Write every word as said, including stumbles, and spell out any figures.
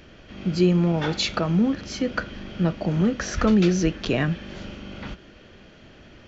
дюймовочка мультик на кумыкском языке